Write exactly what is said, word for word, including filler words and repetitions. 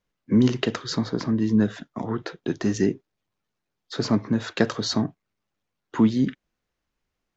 mille quatre cent soixante-dix-neuf route de Tézé, soixante-neuf, quatre cents, Pouilly